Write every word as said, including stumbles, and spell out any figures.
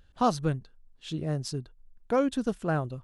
"Husband," she answered, "go to the flounder."